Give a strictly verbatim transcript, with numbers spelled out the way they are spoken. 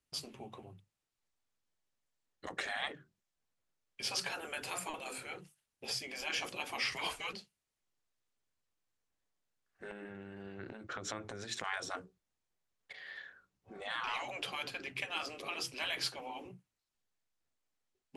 Das ist ein Pokémon. Okay. Ist das keine Metapher dafür, dass die Gesellschaft einfach schwach wird? Hm, interessante Sichtweise. Die Ja, Jugend heute, die Kinder sind alles Lelleks geworden,